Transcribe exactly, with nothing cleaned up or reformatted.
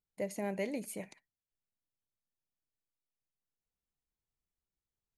Deve ser uma delícia.